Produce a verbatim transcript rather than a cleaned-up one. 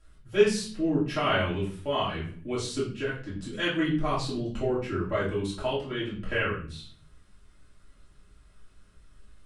This poor child of five was subjected to every possible torture by those cultivated parents.